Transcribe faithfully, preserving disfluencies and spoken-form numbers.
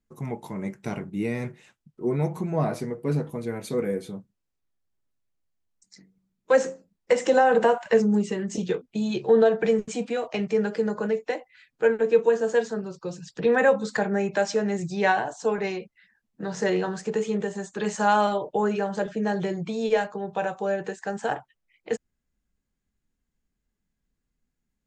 como conectar bien. ¿Uno cómo hace? ¿Me puedes aconsejar sobre eso? Pues es que la verdad es muy sencillo y uno al principio entiendo que no conecte, pero lo que puedes hacer son dos cosas. Primero, buscar meditaciones guiadas sobre, no sé, digamos que te sientes estresado o digamos al final del día como para poder descansar.